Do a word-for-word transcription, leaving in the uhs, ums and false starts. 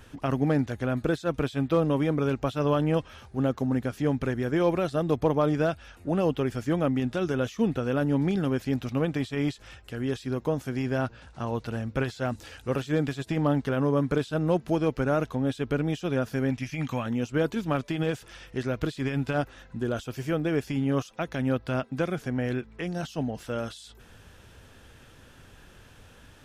Argumenta que la empresa presentó en noviembre del pasado año una comunicación previa de obras dando por válida una autorización ambiental de la Xunta del año mil novecientos noventa y seis que había sido concedida a otra empresa. Los residentes estiman que la nueva empresa no puede operar con ese permiso de hace veinticinco años. Beatriz Martínez es la presidenta de la Asociación de Veciños A Cañota de Recemel en Asomozas.